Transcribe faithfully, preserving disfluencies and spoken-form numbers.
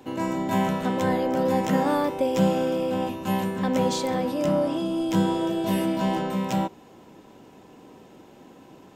हमारी मुलाकातें हमेशा यूं ही